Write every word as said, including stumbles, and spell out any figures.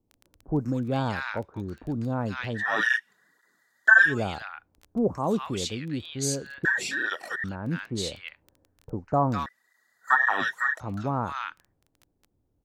พูดไม่ยากก็คือพูดง่ายใช่ไหม对了不好写的意思难写ถูกต้องคำว่า